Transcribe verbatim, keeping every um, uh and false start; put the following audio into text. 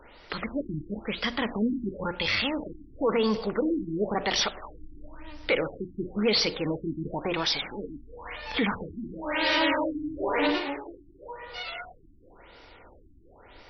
Podría pensar que está tratando de proteger o de encubrir a otra persona. Pero si supiese quién es el verdadero asesino, lo haría.